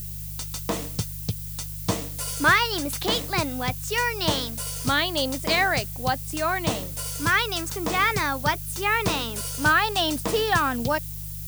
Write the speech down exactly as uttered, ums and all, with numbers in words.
My name is Caitlin. What's your name? My name's Eric. What's your name? My name's Kanjana. What's your name? My name's Tion. What?